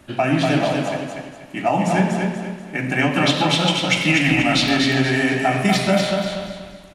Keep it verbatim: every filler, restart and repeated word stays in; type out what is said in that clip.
El país de la ONCE. Y la ONCE, entre otras cosas, pues tiene una serie de artistas